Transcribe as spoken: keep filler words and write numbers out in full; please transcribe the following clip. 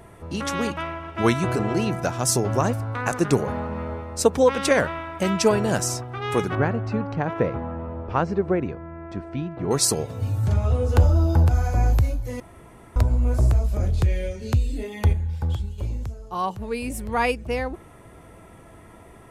each week, where you can leave the hustle of life at the door. So pull up a chair and join us for the Gratitude Cafe, positive radio to feed your soul. Always right there.